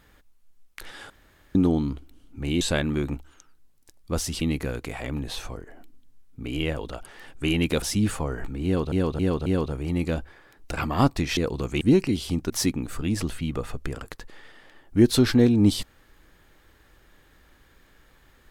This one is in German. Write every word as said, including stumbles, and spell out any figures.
Nun, mehr sein mögen, was sich weniger geheimnisvoll, mehr oder weniger fantasievoll, mehr oder mehr oder mehr oder, mehr oder weniger dramatisch oder wirklich hinter Ziegen Frieselfieber verbirgt, wird so schnell nicht